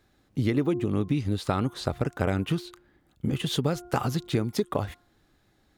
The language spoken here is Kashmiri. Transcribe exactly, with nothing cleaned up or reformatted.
ییٚلہ بہٕ جنوبی ہندوستانک سفر کران چھس، مےٚ چھ صبحس تازٕ چٔمۍژِ کافی